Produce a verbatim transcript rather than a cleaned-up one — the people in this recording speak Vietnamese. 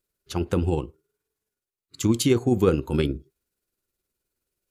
trong tâm hồn. Chú chia khu vườn của mình.